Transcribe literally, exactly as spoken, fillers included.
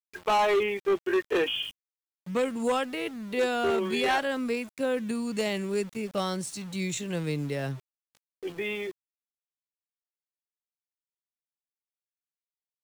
by the British. But what did uh, so, B R. Yeah. Ambedkar do then with the Constitution of India? The